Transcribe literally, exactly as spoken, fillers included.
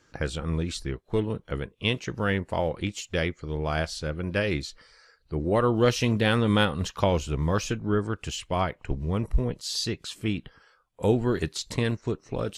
has unleashed the equivalent of an inch of rainfall each day for the last seven days. The water rushing down the mountains caused the Merced River to spike to one point six feet over its ten-foot flood